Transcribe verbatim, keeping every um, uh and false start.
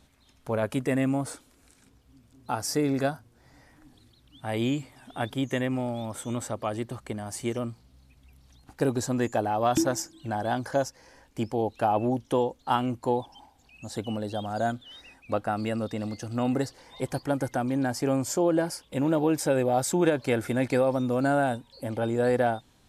Por aquí tenemos acelga. Ahí, aquí tenemos unos zapallitos que nacieron, creo que son de calabazas naranjas, tipo cabuto, anco, no sé cómo le llamarán, va cambiando, tiene muchos nombres. Estas plantas también nacieron solas en una bolsa de basura que al final quedó abandonada, en realidad era